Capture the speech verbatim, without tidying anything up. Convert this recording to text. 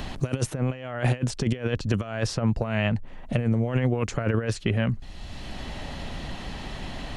Let us then lay our heads together to devise some plan, and in the morning we'll try to rescue him.